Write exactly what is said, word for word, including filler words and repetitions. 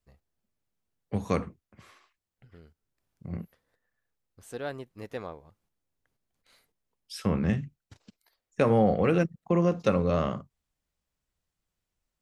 ね。わかる。うん。うん。それはに寝てまうわ。そうね。しかも、俺が寝っ転がったのが、